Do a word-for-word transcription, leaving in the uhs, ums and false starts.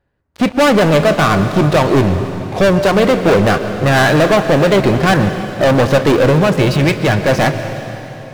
คิดว่ายังไงก็ตามคิมจองอึนคงจะไม่ได้ป่วยหนักนะฮะแล้วก็คงไม่ได้ถึงขั้นหมดสติหรือว่าเสียชีวิตอย่างกระแส